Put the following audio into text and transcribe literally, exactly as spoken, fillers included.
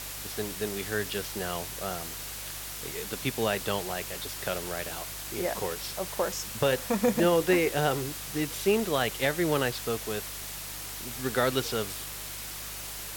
than, than we heard just now. Um, the people I don't like, I just cut them right out, yeah, of course. Of course. But, no, they, um, it seemed like everyone I spoke with, regardless of